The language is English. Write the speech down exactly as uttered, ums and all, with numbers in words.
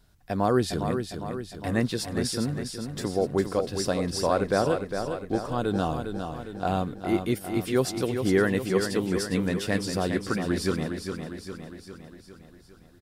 Am I resilient? Am I resilient? And then just and listen, then just listen to what we've got to say inside about it. About it. We'll kind of know. Um, if, if you're still here and if you're still listening, then chances are you're pretty resilient.